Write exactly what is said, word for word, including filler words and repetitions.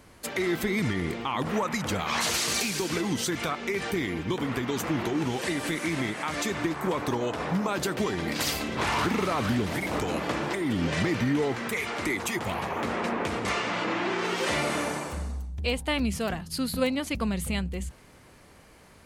F M Aguadilla y W Z E T noventa y dos punto uno F M H D cuatro Mayagüez. Radio Grito, el medio que te lleva. Esta emisora, sus dueños y comerciantes